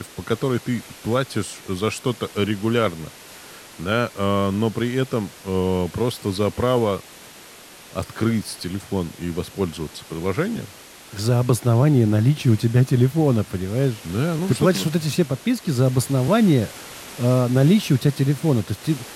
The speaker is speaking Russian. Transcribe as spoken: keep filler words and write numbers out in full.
по которой ты платишь за что-то регулярно, да, но при этом просто за право открыть телефон и воспользоваться приложением. За обоснование наличия у тебя телефона, понимаешь? Да, ну, ты платишь вот эти все подписки за обоснование э, наличия у тебя телефона. То есть ты,